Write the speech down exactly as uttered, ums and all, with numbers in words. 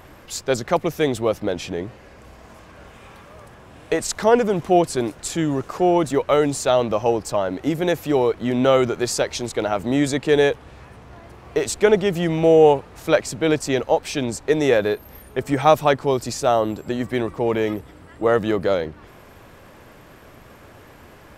There's a couple of things worth mentioning. It's kind of important to record your own sound the whole time. Even if you're, you know that this section's going to have music in it, it's going to give you more flexibility and options in the edit if you have high quality sound that you've been recording wherever you're going.